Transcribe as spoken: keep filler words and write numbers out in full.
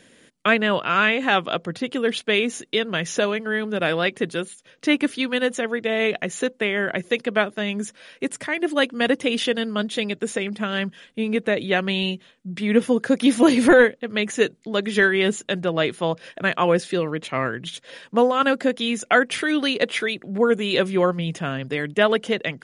I know I have a particular space in my sewing room that I like to just take a few minutes every day. I sit there, I think about things. It's kind of like meditation and munching at the same time. You can get that yummy, beautiful cookie flavor. It makes it luxurious and delightful, and I always feel recharged. Milano cookies are truly a treat worthy of your me time. They are delicate and